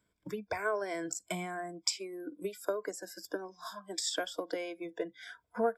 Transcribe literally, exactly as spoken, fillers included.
rebalance and to refocus if it's been a long and stressful day, if you've been working